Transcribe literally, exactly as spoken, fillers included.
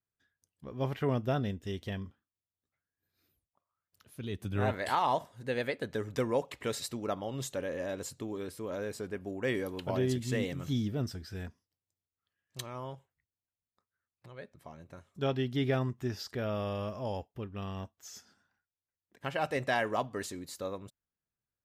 Varför tror du att den inte gick hem? För lite The Rock. Ja, det, jag vet inte. The Rock plus stora monster. Eller så, så, så det borde ju vara ja, en succé. Det är men... given succé. Ja. Jag vet fan inte. Du hade ju gigantiska apor bland annat. Kanske att det inte är rubber suits då. De...